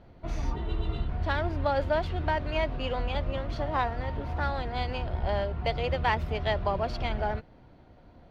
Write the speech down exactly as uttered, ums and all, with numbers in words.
چند روز بازداشت بود، بعد میاد بیرون میاد بیرون پیش ترانه دوستم و اینا، یعنی به غیر وثیقه باباش که انگار